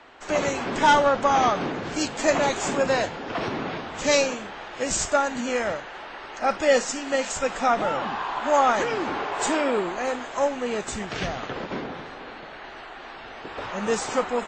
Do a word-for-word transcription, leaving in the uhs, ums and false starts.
Spinning power bomb. He connects with it. Kane is stunned here. Abyss, he makes the cover. One, two, and only a two count. And this triple